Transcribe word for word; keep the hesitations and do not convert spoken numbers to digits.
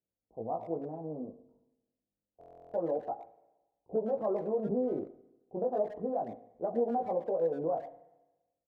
ผมว่าคุณนั่งเคารพอ่ะคุณไม่เคารพรุ่นพี่คุณไม่เคารพเพื่อนแล้วคุณไม่เคารพตัวเองด้วย